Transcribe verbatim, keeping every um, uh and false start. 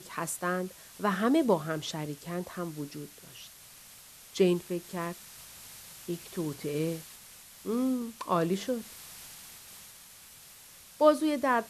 هستند و همه با هم شریکند هم وجود داشت. جین فکر کرد یک توطئه. عالی شد. بازوی درد